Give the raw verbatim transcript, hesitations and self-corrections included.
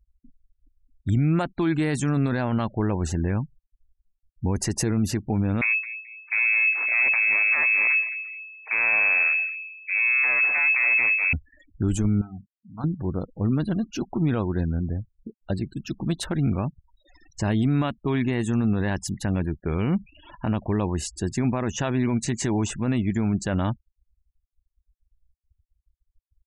입맛 돌게 해주는 노래 하나 골라보실래요? 뭐 제철 음식 보면은 요즘은 뭐라 얼마 전에 쭈꾸미라고 그랬는데 아직도 쭈꾸미 철인가? 자, 입맛 돌게 해주는 노래 아침장 가족들 하나 골라보시죠. 지금 바로 샵 일공칠칠 오십 원의 유료 문자나